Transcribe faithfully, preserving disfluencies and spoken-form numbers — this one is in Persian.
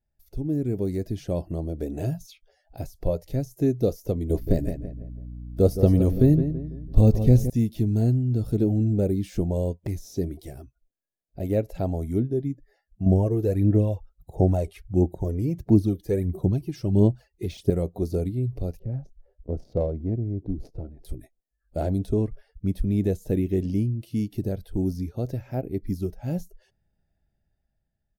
هفتم روایت شاهنامه به نثر از پادکست داستامینوفن. داستامینوفن پادکستی که من داخل اون برای شما قصه میگم. اگر تمایل دارید ما رو در این راه کمک بکنید، بزرگترین کمک شما اشتراک گذاری این پادکست با سایر دوستانتونه و همینطور میتونید از طریق لینکی که در توضیحات هر اپیزود هست